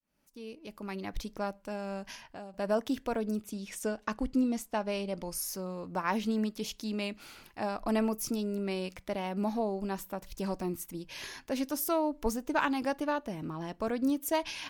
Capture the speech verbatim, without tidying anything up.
jako mají například ve velkých porodnicích s akutními stavy nebo s vážnými těžkými onemocněními, které mohou nastat v těhotenství. Takže to jsou pozitiva a negativa té malé porodnice